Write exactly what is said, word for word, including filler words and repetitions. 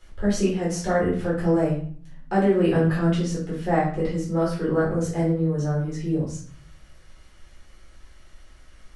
Percy had started for Calais, utterly unconscious of the fact that his most relentless enemy was on his heels.